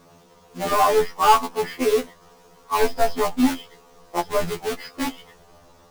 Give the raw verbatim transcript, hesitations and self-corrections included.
Wenn man eine Sprache versteht, heißt das noch nicht, dass man sie gut spricht.